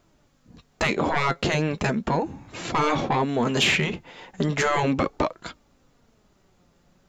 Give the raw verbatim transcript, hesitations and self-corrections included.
Teck Whye King Temple, Fa Hua Monastery and Jurong Bird Park.